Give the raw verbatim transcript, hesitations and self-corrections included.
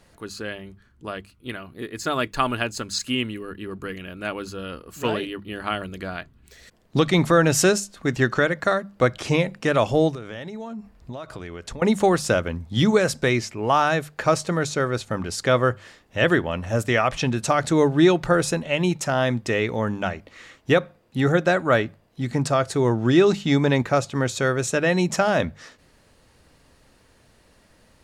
was saying, like, you know, it, it's not like Tomlin had some scheme you were you were bringing in. That was uh, fully right. you're, you're hiring the guy. Looking for an assist with your credit card, but can't get a hold of anyone? Luckily, with twenty-four seven U S-based live customer service from Discover, everyone has the option to talk to a real person anytime, day or night. Yep, you heard that right. You can talk to a real human in customer service at any time.